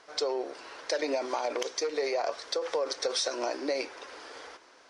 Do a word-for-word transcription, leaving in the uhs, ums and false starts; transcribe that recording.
Tau talinga malo tele ya oktopo le tausanga nei.